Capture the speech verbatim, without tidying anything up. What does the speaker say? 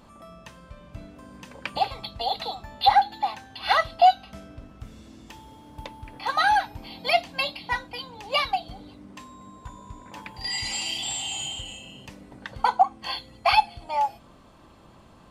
Isn't baking just fantastic? Come on, let's make something yummy. Oh, that smells